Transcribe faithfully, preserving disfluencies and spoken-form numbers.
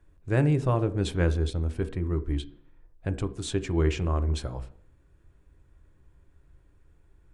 Then he thought of Miss Vezzis and the fifty rupees and took the situation on himself.